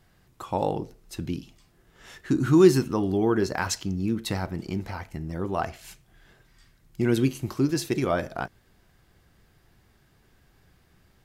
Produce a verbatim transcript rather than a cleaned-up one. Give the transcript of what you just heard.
called to be? Who, who is it the Lord is asking you to have an impact in their life? You know, as we conclude this video, I, I